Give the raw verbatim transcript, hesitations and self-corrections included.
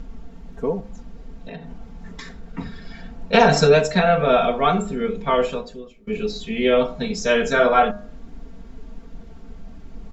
Cool. Yeah. Yeah, so that's kind of a, a run through of the PowerShell tools for Visual Studio. Like you said, it's got a lot of